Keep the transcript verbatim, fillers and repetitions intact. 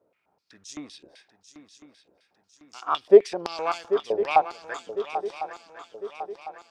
to Jesus. To Jesus. I'm fixing my life with the rock of ages.